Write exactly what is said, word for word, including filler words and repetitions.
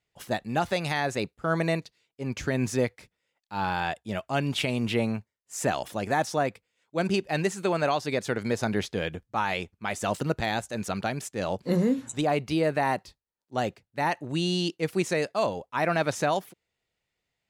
that nothing has a permanent, intrinsic, uh, you know, unchanging self. Like that's like when people, and this is the one that also gets sort of misunderstood by myself in the past and sometimes still, mm-hmm. the idea that like that we, if we say, oh, I don't have a self,